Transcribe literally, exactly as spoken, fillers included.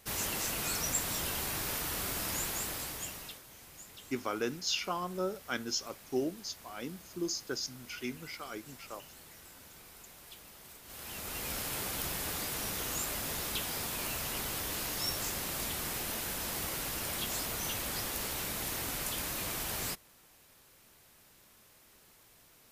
Die Valenzschale eines Atoms beeinflusst dessen chemische Eigenschaften.